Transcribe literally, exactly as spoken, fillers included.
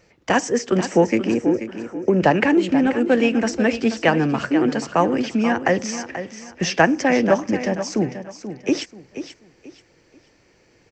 Das ist uns vorgegeben und dann kann ich mir noch überlegen, was möchte ich gerne machen und das baue ich mir als Bestandteil noch mit dazu. Ich